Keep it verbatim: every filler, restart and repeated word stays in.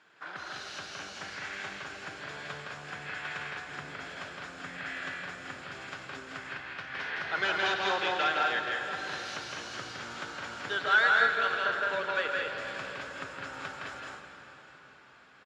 I'm going to pass you all these dinos here. There's Iron Curtain on the fourth base.